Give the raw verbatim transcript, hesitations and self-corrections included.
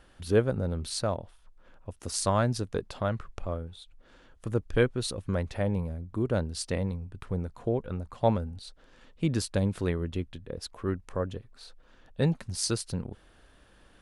observant than himself, of the signs of that time proposed, for the purpose of maintaining a good understanding between the court and the commons, he disdainfully rejected as crude projects, inconsistent with